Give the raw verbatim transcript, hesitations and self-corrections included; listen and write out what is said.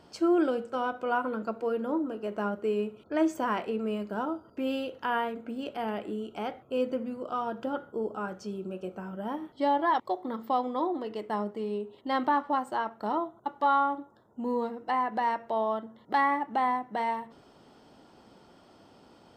chú lối to plong nằng cặp bôi nó mấy cái tàu thì lấy xài email đó b i b r e s a w r dot org mấy cái tàu đó do đó cúc nằng phong nó mấy cái tàu thì làm ba WhatsApp có apong mua ba ba pon ba ba ba